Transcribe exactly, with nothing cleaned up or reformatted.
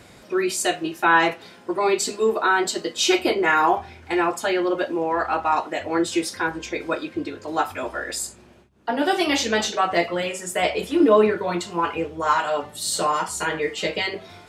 three seventy-five. We're going to move on to the chicken now, and I'll tell you a little bit more about that orange juice concentrate, what you can do with the leftovers. Another thing I should mention about that glaze is that if you know you're going to want a lot of sauce on your chicken,